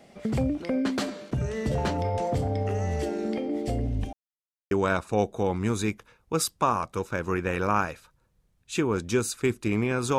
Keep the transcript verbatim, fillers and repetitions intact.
Where folklore music was part of everyday life. She was just fifteen years old